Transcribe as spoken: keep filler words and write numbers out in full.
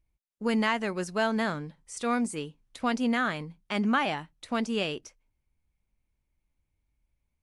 When neither was well known, Stormzy, twenty-nine, and Maya, twenty-eight.